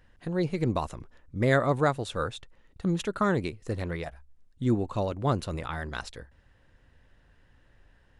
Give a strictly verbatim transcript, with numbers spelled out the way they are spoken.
Henry Higginbotham, mayor of Raffleshurst. To Mister Carnegie, said Henrietta. You will call at once on the ironmaster.